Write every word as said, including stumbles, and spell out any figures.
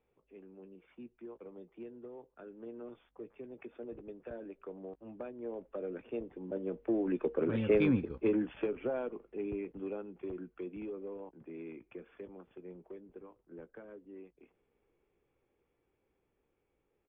el municipio prometiendo al menos cuestiones que son elementales, como un baño para la gente, un baño público para la gente, químico. El cerrar eh, durante el periodo de que hacemos el encuentro la calle.